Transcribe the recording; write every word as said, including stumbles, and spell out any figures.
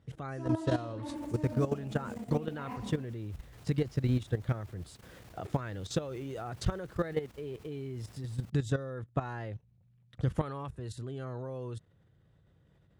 they find themselves with the golden jo- golden opportunity to get to the Eastern Conference uh, Finals. So a ton of credit is des- deserved by the front office, Leon Rose,